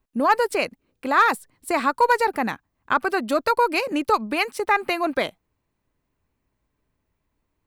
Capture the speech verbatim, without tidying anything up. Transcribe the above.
ᱱᱚᱶᱟ ᱫᱚ ᱪᱮᱫ ᱠᱞᱟᱥ ᱥᱮ ᱦᱟᱠᱚ ᱵᱟᱡᱟᱨ ᱠᱟᱱᱟ ? ᱟᱯᱮ ᱫᱚ ᱡᱚᱛᱚ ᱠᱚᱜᱮ ᱱᱤᱛᱚᱜ ᱵᱮᱧᱪ ᱪᱮᱛᱟᱱ ᱛᱮᱸᱜᱚᱱ ᱯᱮ !